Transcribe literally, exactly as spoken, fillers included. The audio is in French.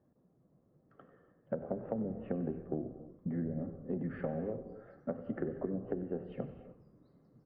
La transformation des peaux, du lin et du chanvre, ainsi que la commercialisation.